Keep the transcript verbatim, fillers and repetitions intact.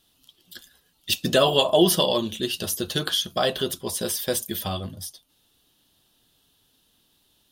Ich bedaure außerordentlich, dass der türkische Beitrittsprozess festgefahren ist.